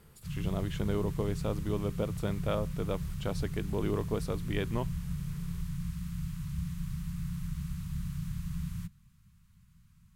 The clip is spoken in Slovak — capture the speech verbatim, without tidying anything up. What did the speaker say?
čiže navýšené úrokové sadzby o dve percentá, teda v čase, keď boli úrokové sadzby jedno.